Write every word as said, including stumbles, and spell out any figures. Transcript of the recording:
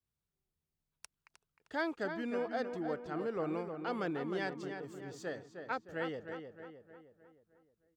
Kanka bi no adi wɔ Tamilo no ama n'ani agye ɛfiri sɛ aprɛ yɛ dɛ.